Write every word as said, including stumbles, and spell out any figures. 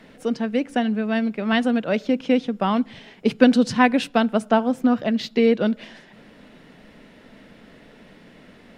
unterwegs sein und wir wollen gemeinsam mit euch hier Kirche bauen. Ich bin total gespannt, was daraus noch entsteht und